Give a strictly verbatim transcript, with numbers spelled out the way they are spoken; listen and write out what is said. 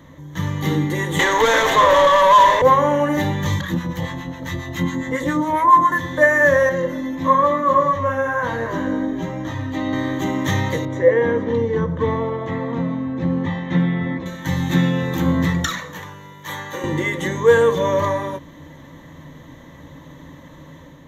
Did you ever want it? Did you want it bad? Oh my, it tears me apart. Did you ever